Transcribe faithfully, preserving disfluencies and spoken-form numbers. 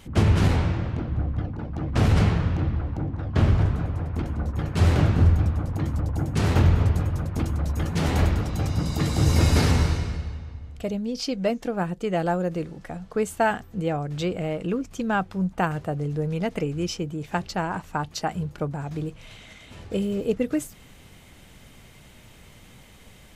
Cari amici, ben trovati da Laura De Luca. Questa di oggi è l'ultima puntata del duemilatredici di Faccia a Faccia Improbabili e, e per questo